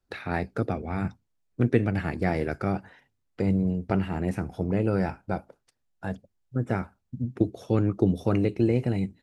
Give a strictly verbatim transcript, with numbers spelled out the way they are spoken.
ท้ายก็แบบว่ามันเป็นปัญหาใหญ่แล้วก็เป็นปัญหาในสังคมได้เลยอ่ะแบบอาจจะมาจากบุคคลกลุ่มคนเล็กๆอะไรเงี้ย